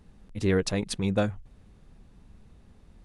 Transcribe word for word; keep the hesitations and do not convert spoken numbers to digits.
It irritates me though.